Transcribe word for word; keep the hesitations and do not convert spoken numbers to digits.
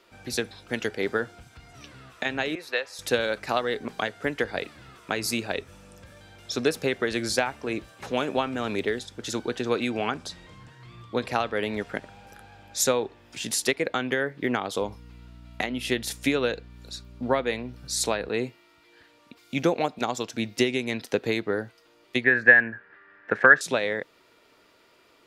piece of printer paper, and I use this to calibrate my printer height, my Z height. So this paper is exactly zero point one millimeters, which is which is what you want when calibrating your printer. So you should stick it under your nozzle, and you should feel it rubbing slightly. You don't want the nozzle to be digging into the paper, because then the first layer